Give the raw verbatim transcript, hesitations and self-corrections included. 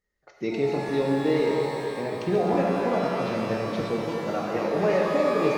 で、警察呼んで、え、なんか「昨日お前ら来なかったじゃん」みたいなちょっと怒ったら「いや、お前来ないで